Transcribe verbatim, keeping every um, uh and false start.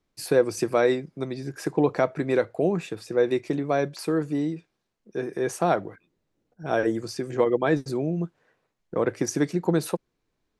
Isso é, você vai, na medida que você colocar a primeira concha, você vai ver que ele vai absorver e- essa água. Aí você joga mais uma, a hora que você vê que ele começou.